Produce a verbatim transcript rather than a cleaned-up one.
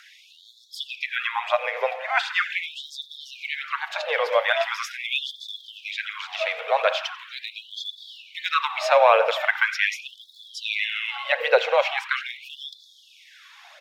Nie mam żadnych wątpliwości, nie mam trochę wcześniej rozmawialiśmy, zastanawialiśmy się, że nie może dzisiaj wyglądać, czy wygoda dopisała, ale też frekwencja jest, jak widać, rośnie z każdym.